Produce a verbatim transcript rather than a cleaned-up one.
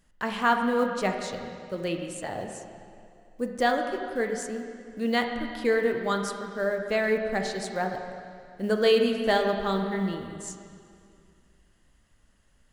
I have no objection, the lady says. With delicate courtesy, Lunette procured at once for her a very precious relic, and the lady fell upon her knees.